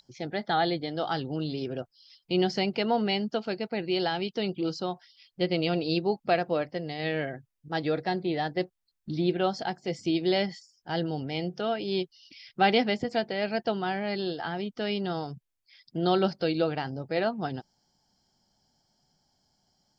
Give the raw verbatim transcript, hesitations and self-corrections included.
Siempre estaba leyendo algún libro. Y no sé en qué momento fue que perdí el hábito, incluso de tener un ebook para poder tener mayor cantidad de libros accesibles al momento. Y varias veces traté de retomar el hábito y no, no lo estoy logrando. Pero bueno,